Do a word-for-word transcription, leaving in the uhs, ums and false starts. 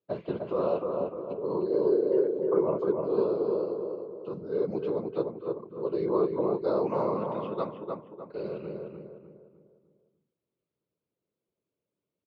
Acertar, perfecto, donde mucho, mucho, mucho, por igual, como cada uno está en su campo, su campo, su campo.